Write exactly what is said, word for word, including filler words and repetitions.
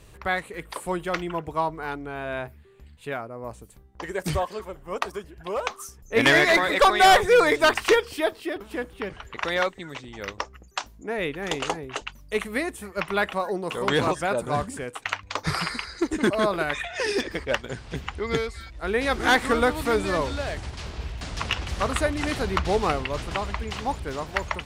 Pech, ik vond jou niet meer, Bram, en uh, ja, dat was het. Ik dacht dagelijks van, wat? Is dat je, wat? Ik, nee, nee, ik, ik, ik, ik kwam nergens toe, ik dacht shit, shit, shit, shit, shit. Ik kon jou ook niet meer zien, joh. Nee, nee, nee. Ik weet een plek waar ondergrond waar bedrock zit. Oh, lekker. Jongens. Alleen je hebt echt geluk, Fuzzo. Wat zijn die niet die bommen? Wat we dachten niet mochten. Dat was toch